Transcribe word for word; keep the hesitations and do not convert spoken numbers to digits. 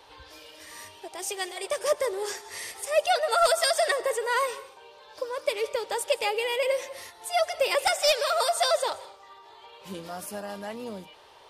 私がなりたかったのは最強の魔法少女なんかじゃない。困ってる人を助けてあげられる強くて優しい魔法少女。今さら何を言って